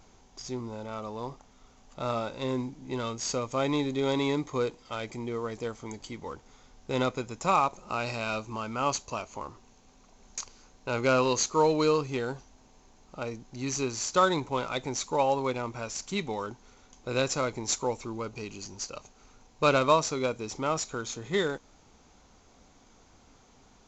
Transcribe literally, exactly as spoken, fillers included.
zoom that out a little. Uh, and you know, so if I need to do any input, I can do it right there from the keyboard. Then up at the top I have my mouse platform. Now I've got a little scroll wheel here. I use it as a starting point. I can scroll all the way down past the keyboard, but that's how I can scroll through web pages and stuff. But I've also got this mouse cursor here.